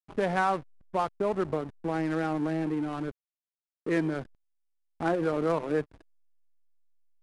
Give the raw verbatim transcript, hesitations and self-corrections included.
to have box elder bugs flying around landing on it in the, I don't know, it's